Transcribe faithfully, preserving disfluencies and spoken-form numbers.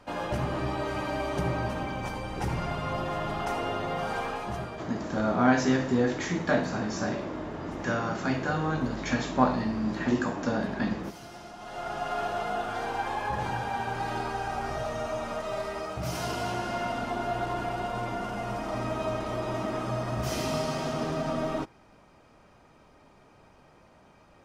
The R S A F, they have three types. Uh. It's like the fighter one, the transport, and helicopter that kind.